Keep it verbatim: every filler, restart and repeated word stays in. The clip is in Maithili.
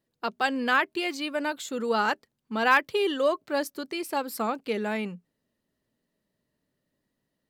अपन नाट्य जीवनक शुरुआत मराठी लोक प्रस्तुतिसभसँ कयलनि।